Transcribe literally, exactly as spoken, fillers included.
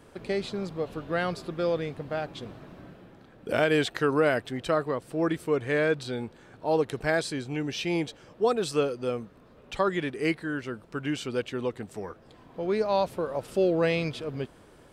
Applications, but for ground stability and compaction. That is correct. We talk about forty foot heads and all the capacities of new machines. What is the, the targeted acres or producer that you're looking for? Well, we offer a full range of